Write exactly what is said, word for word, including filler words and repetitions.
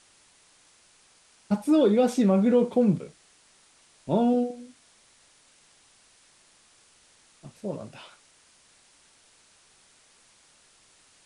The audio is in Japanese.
カツオ、イワシ、マグロ、昆布。おー。あ、そうなんだ。